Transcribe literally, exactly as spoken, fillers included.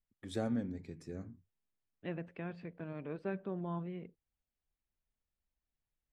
Güzel memleket ya. Evet, gerçekten öyle. Özellikle o mavi